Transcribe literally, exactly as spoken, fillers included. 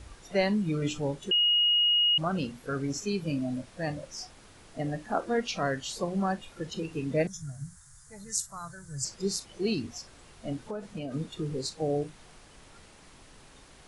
than usual to money for receiving an apprentice, and the cutler charged so much for taking Benjamin that his father was displeased and put him to his old